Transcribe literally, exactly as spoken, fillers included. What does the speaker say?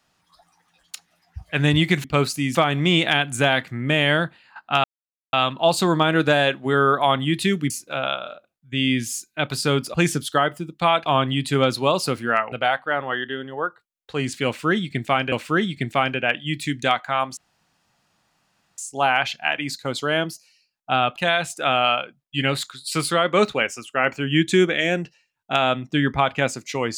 And then you can post these. Find me at Zach Mayer. Uh, um, also, a reminder that we're on YouTube. We uh, these episodes. Please subscribe to the pod on YouTube as well. So if you're out in the background while you're doing your work, please feel free. You can find it free. You can find it at youtube.com slash at East Coast Rams uh, podcast. Uh, you know, subscribe both ways. Subscribe through YouTube and um, through your podcast of choice.